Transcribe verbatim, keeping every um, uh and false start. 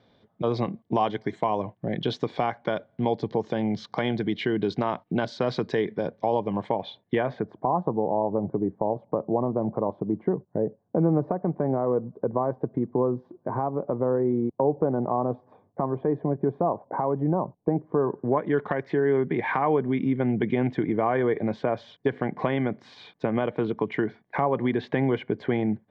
That doesn't logically follow, right? Just the fact that multiple things claim to be true does not necessitate that all of them are false. Yes, it's possible all of them could be false, but one of them could also be true, right? And then the second thing I would advise to people is have a very open and honest conversation with yourself. How would you know? Think for what your criteria would be. How would we even begin to evaluate and assess different claimants to metaphysical truth? How would we distinguish between